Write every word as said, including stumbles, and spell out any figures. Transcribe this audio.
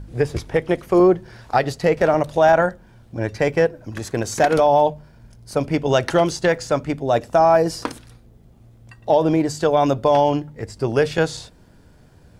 This is picnic food. I just take it on a platter. I'm going to take it. I'm just going to set it all. Some people like drumsticks. Some people like thighs. All the meat is still on the bone. It's delicious.